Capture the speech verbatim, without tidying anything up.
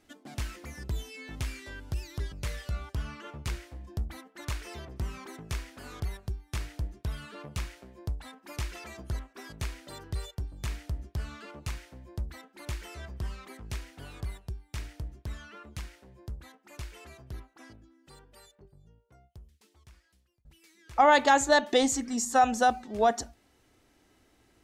Alright guys, so that basically sums up what